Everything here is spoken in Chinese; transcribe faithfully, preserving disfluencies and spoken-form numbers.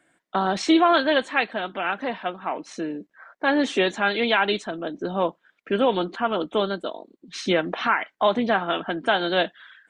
呃，西方的这个菜可能本来可以很好吃，但是学餐因为压低成本之后，比如说我们他们有做那种咸派，哦，听起来很很赞的，对。